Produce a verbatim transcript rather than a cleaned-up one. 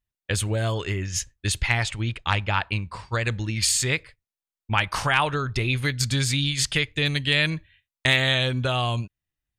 as well as this past week, I got incredibly sick. My Crowder-Davids disease kicked in again. And um,